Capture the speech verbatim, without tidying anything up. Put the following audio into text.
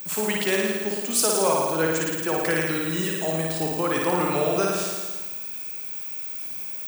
Info Week-end pour tout savoir de l'actualité en Calédonie, en métropole et dans le monde.